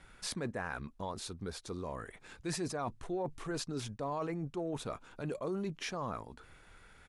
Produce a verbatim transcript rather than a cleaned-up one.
"Yes, madame," answered Mister Lorry. "This is our poor prisoner's darling daughter, and only child."